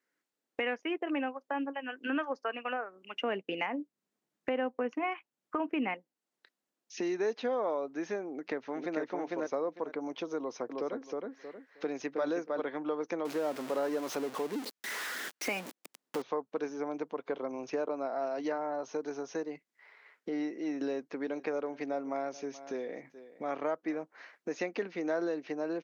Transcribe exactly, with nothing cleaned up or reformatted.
Pero sí, terminó gustándole, no no nos gustó a ninguno de los dos mucho el final, pero, pues, eh, fue un final. Sí, de hecho, dicen que fue un final como forzado porque muchos de los actores, actores principales, por ejemplo, ves que en la última temporada ya no sale Cody. Sí. Pues fue precisamente porque renunciaron a, a ya hacer esa serie y, y le tuvieron que dar un final más, este, más rápido. Decían que el final, el final